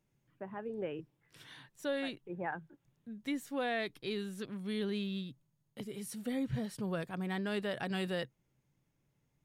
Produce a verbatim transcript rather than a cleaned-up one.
for having me. So yeah, this work is really, it's very personal work. I mean, I know that I know that